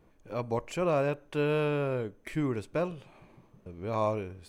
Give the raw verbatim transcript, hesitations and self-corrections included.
Ja, boccia är ett uh, kulespill. Vi har